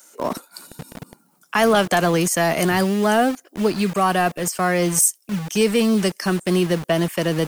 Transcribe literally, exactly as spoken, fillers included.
I love that, Elisa. And I love what you brought up as far as giving the company the benefit of the